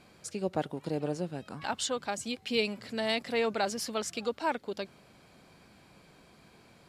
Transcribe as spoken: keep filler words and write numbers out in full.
Parku Krajobrazowego. A przy okazji piękne krajobrazy Suwalskiego Parku. Tak.